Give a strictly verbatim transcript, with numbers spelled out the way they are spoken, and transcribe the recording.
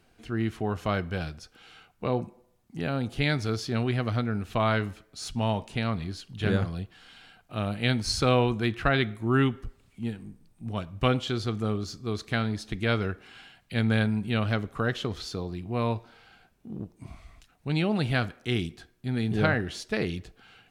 three, four, five beds. Well, you know, in Kansas, you know, we have one hundred five small counties generally. Yeah. Uh, and so they try to group, you know, what, bunches of those those counties together and then, you know, have a correctional facility. Well, when you only have eight in the entire yeah. state,